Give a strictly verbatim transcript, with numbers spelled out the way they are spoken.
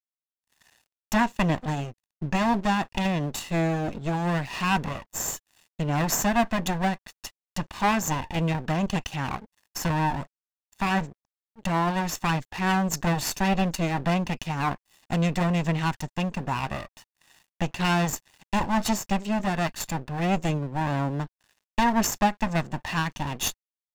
Definitely build that into your habits. You know, set up a direct deposit in your bank account. So five dollars, five pounds goes straight into your bank account and you don't even have to think about it. Because it will just give you that extra breathing room, irrespective of the package.